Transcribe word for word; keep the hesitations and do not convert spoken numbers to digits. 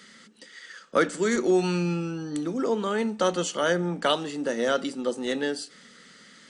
Heute früh um null Uhr neun, da das Schreiben kam nicht hinterher, dies und das und jenes.